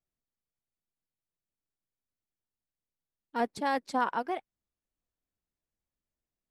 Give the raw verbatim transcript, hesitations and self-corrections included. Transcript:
अच्छा अच्छा, अगर